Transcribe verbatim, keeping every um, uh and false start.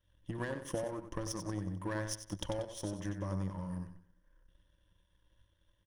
He ran forward presently and grasped the tall soldier by the arm.